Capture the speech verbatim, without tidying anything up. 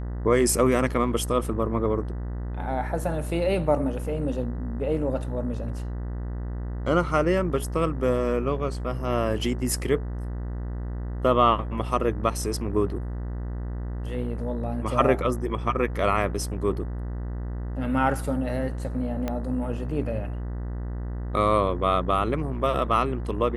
كويس أوي، أنا كمان بشتغل في البرمجة برضو. آه، حسنا، في أي برمجة، في أي مجال، بأي لغة تبرمج أنت؟ أنا حاليا بشتغل بلغة اسمها جي دي سكريبت، تبع محرك بحث اسمه جودو. جيد والله. أنت محرك قصدي محرك ألعاب اسمه جودو. أنا ما عرفت عن هذه التقنية، يعني أظنها جديدة يعني. اه ب- بعلمهم بقى، بعلم طلابي